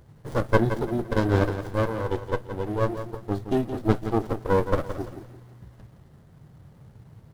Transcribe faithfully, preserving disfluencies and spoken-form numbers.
Za tenisový trenér Zvar Richard Williams později označil za provokaci.